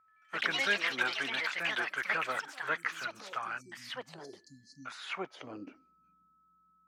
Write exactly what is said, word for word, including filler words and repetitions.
The convention has been extended to cover Liechtenstein, Switzerland. Switzerland.